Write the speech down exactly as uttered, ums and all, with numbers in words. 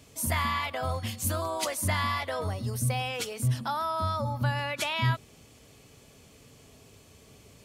Suicidal, suicidal, when you say it's over.